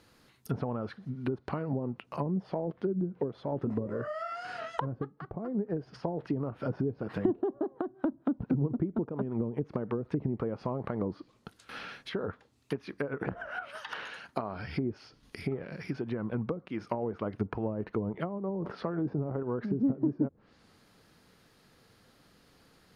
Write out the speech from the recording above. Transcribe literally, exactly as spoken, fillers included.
And someone asked, does Pine want unsalted or salted butter? And I said, Pine is salty enough as it is, I think. And when people come in and going, it's my birthday, can you play a song? Pine goes, sure. It's uh, uh, he's he uh, he's a gem. And Bucky's always like the polite going, oh no, sorry, this is not how it works. This is not, this is not.